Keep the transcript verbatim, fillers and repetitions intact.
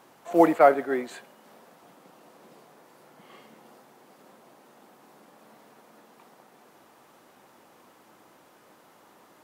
forty-five degrees.